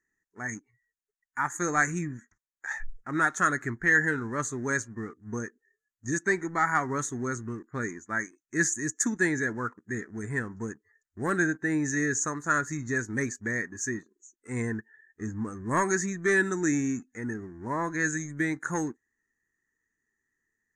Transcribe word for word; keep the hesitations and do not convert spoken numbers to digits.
like, I feel like he, I'm not trying to compare him to Russell Westbrook, but just think about how Russell Westbrook plays. Like, it's it's two things that work with him, but one of the things is sometimes he just makes bad decisions. And as long as he's been in the league and as long as he's been coached,